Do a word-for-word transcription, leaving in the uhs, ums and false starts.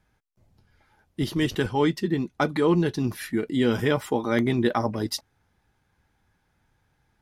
Ich möchte heute den Abgeordneten für ihre hervorragende Arbeit